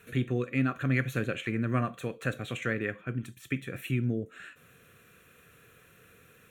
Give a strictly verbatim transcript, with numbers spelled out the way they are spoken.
people in upcoming episodes, actually, in the run-up to Test Pass Australia. Hoping to speak to a few more